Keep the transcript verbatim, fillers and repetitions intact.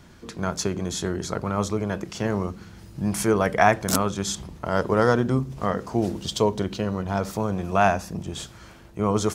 Not taking it serious. Like when I was looking at the camera, didn't feel like acting. I was just, all right, what I got to do? All right, cool. Just talk to the camera and have fun and laugh and just, you know, it was a